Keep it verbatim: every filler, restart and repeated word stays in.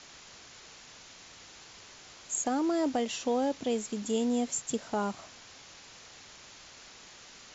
самое большое произведение в стихах